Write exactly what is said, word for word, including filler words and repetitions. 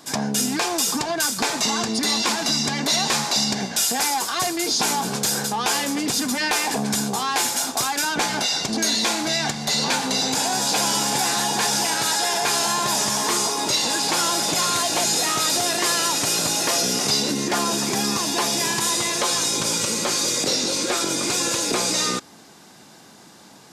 You gonna go back to your cousin, baby? Hey, I miss you. I miss you, baby. I, I love you. To see me.